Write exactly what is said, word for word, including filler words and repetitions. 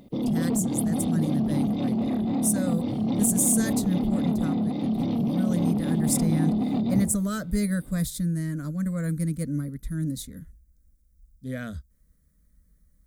taxes, that's money in the bank right there. So this is such an important topic that people really need to understand. And it's a lot bigger question than, I wonder what I'm going to get in my return this year. Yeah.